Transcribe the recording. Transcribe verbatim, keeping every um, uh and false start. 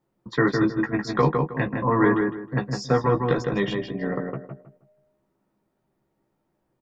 services between Skopje and Ohrid and several destinations in Europe.